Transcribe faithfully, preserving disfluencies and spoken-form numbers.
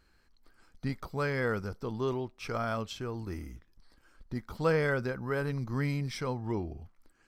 Declare that the little child shall lead. Declare that red and green shall rule.